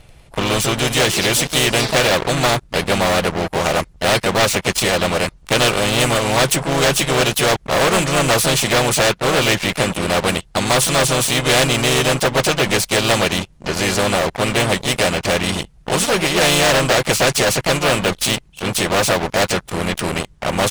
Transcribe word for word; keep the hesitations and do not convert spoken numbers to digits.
kullum sojoji a shirye suke don kare al'umma da gamawa da boko haram da haka ba sakaci a lamarin. Kanar Onyema Nwachukwu ya ci gaba da cewa ba wurin rundunar na son shiga musayar ɗaura laifi kan juna ba ne, amma suna son su yi bayani ne don tabbatar da gaskiyar lamari da zai zauna a kundin hakika na tarihi. Wasu daga iyayen yaran da aka sace a sakandaren Dabci sun ce ba sa buƙatar tone-tone, amma